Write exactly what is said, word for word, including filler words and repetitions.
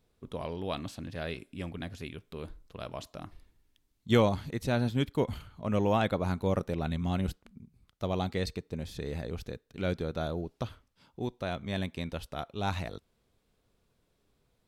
tuolla luonnossa, niin siellä jonkunnäköisiä juttuja tulee vastaan. Joo, itse asiassa nyt kun on ollut aika vähän kortilla, niin mä oon just tavallaan keskittynyt siihen, just, että löytyy jotain uutta, uutta ja mielenkiintoista lähellä.